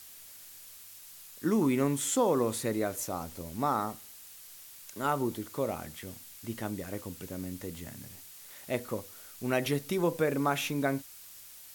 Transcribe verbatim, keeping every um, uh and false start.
lui non solo si è rialzato, ma ha avuto il coraggio di cambiare completamente genere. Ecco, un aggettivo per Machine Gun